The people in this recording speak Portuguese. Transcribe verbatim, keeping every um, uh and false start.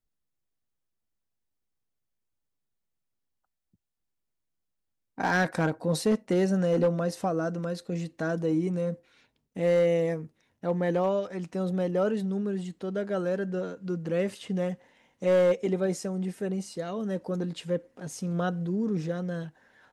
Ah, cara, com certeza, né? Ele é o mais falado, mais cogitado aí, né? É, é o melhor, ele tem os melhores números de toda a galera do, do draft, né? É, ele vai ser um diferencial, né? Quando ele tiver assim maduro já na,